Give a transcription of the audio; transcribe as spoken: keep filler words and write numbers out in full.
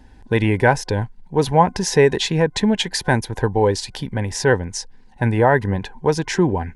Lady Augusta was wont to say that she had too much expense with her boys to keep many servants, and the argument was a true one.